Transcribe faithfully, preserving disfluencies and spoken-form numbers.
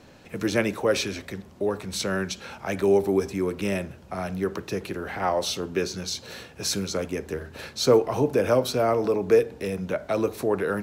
If there's any questions or concerns, I go over with you again on your particular house or business as soon as I get there. So I hope that helps out a little bit, and I look forward to earning